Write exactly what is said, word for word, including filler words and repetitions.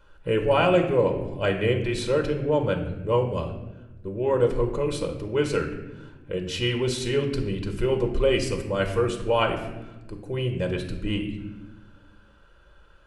A while ago I named a certain woman, Noma, the ward of Hokosa, the wizard, and she was sealed to me to fill the place of my first wife, the queen that is to be.